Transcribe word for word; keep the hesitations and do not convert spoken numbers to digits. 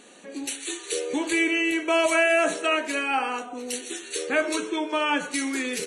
O birimbau é sagrado, é muito mais que um